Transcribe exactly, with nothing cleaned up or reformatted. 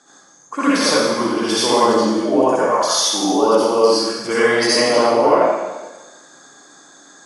Critics have included historians of the Orthodox school as well as various anti-Lorite.